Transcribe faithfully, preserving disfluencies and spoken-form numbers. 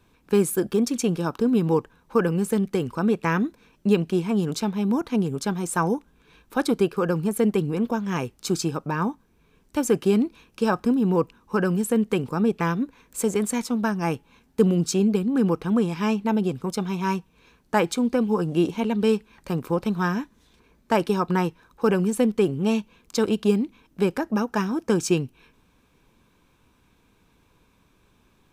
về dự kiến chương trình kỳ họp thứ mười một Hội đồng Nhân dân tỉnh khóa mười tám, nhiệm kỳ hai nghìn không trăm hai mươi mốt đến hai nghìn không trăm hai mươi sáu. Phó Chủ tịch Hội đồng Nhân dân tỉnh Nguyễn Quang Hải chủ trì họp báo. Theo dự kiến, kỳ họp thứ mười một Hội đồng Nhân dân tỉnh khóa mười tám sẽ diễn ra trong ba ngày, từ mùng chín đến mười một tháng mười hai năm hai nghìn không trăm hai mươi hai, tại Trung tâm Hội nghị hai mươi lăm B, thành phố Thanh Hóa. Tại kỳ họp này, Hội đồng Nhân dân tỉnh nghe, cho ý kiến về các báo cáo tờ trình,